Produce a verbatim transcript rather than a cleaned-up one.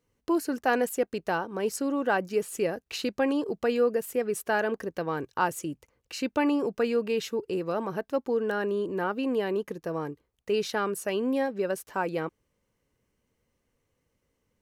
टीपु सुल्तानस्य पिता मैसूरुराज्यस्य क्षिपणि उपयोगस्य विस्तारं कृतवान् आसीत्, क्षिपणि उपयोगेषु एव महत्त्वपूर्णानि नावीन्यानि कृतवान्, तेषां सैन्य व्यवस्थायाम्।